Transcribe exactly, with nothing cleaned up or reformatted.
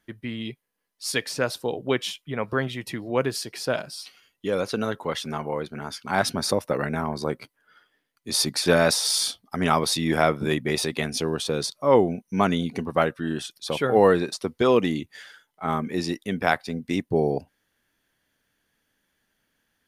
be successful, which, you know, brings you to what is success? Yeah, that's another question that I've always been asking. I ask myself that right now. I was like, is success, I mean, obviously you have the basic answer where it says, oh, money, you can provide it for yourself. Sure. Or is it stability? Um, is it impacting people?